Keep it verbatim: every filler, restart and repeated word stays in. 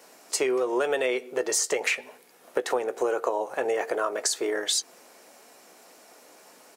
to eliminate the distinction between the political and the economic spheres.